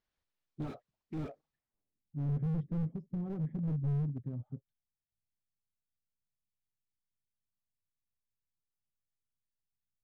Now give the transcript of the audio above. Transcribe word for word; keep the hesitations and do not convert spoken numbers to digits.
لا لا، ما بحبش تامر حسني ولا بحب الجمهور بتاعه حتى.